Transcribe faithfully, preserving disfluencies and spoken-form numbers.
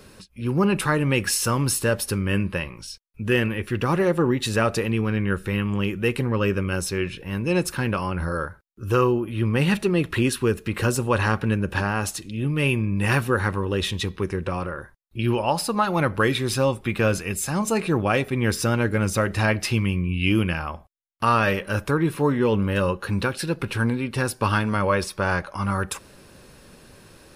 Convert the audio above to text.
You want to try to make some steps to mend things. Then, if your daughter ever reaches out to anyone in your family, they can relay the message, and then it's kinda on her. Though you may have to make peace with, because of what happened in the past, you may never have a relationship with your daughter. You also might want to brace yourself because it sounds like your wife and your son are going to start tag teaming you now. I, a thirty-four-year-old male, conducted a paternity test behind my wife's back on our